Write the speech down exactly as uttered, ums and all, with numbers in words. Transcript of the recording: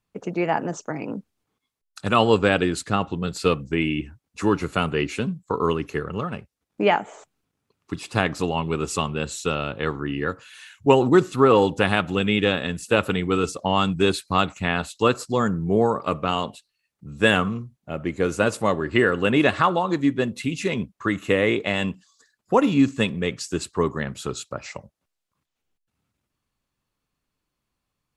get to do that in the spring. And all of that is compliments of the Georgia Foundation for Early Care and Learning. Yes. Which tags along with us on this uh, every year. Well, we're thrilled to have Lenita and Stephanie with us on this podcast. Let's learn more about them uh, because that's why we're here. Lenita, how long have you been teaching pre-K, and what do you think makes this program so special?